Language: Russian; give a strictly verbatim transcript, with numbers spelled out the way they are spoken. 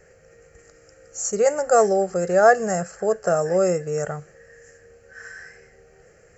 сиреноголовый реальное фото алоэ вера